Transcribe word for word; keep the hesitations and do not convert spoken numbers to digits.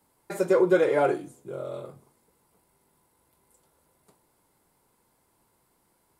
dass der unter der Erde ist. Ja.